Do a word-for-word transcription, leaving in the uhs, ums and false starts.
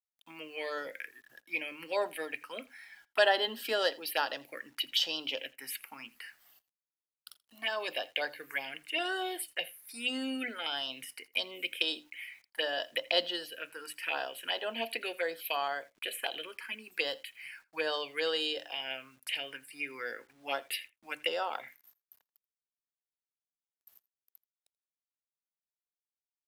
more, you know, more vertical, but I didn't feel it was that important to change it at this point. Now with that darker brown, just a few lines to indicate the, the edges of those tiles. And I don't have to go very far, just that little tiny bit will really um, tell the viewer what, what they are.